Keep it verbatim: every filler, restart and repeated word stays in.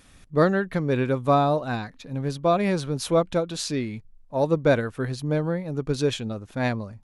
Bernard committed a vile act, and if his body has been swept out to sea, all the better for his memory and the position of the family.